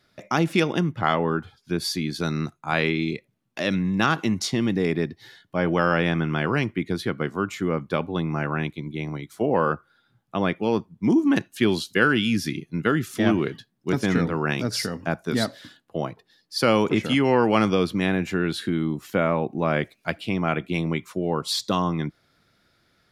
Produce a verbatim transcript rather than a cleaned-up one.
I feel empowered this season. I am not intimidated by where I am in my rank because, yeah, by virtue of doubling my rank in game week four, I'm like, well, movement feels very easy and very fluid yeah, within the ranks at this yep. point. So For if sure. you're one of those managers who felt like I came out of game week four stung and